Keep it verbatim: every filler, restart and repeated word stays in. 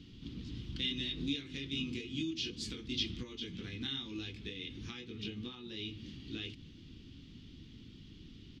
And uh, we are having a huge strategic project right now, like the Hydrogen Valley, like